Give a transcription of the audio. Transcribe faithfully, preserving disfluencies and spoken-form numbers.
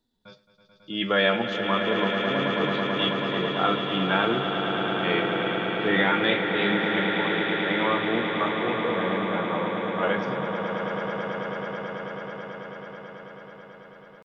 y vayamos sumando los puntos y que al final eh, se gane el mejor, el que tenga más, más puntos es el ganador, ¿te parece?